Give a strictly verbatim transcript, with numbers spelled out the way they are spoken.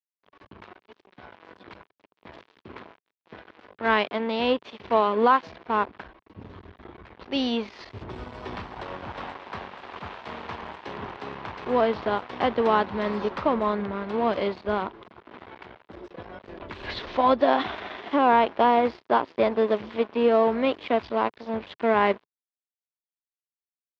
Right, and the eighty-four, last pack. Please. What is that? Edouard Mendy, come on man, what is that? Fodder. Alright guys, that's the end of the video. Make sure to like and subscribe.